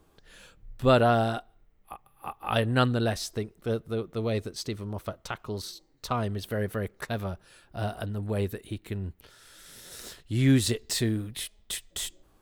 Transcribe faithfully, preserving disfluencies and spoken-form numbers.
But uh, I nonetheless think that the the way that Steven Moffat tackles time is very, very clever, uh, and the way that he can use it to, to, to